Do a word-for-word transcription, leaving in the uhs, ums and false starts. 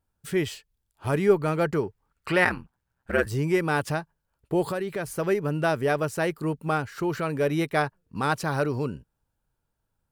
फिस, हरियो गँगटो, क्ल्याम र झिँगे माछा पोखरीका सबैभन्दा व्यावसायिक रूपमा शोषण गरिएका माछाहरू हुन्।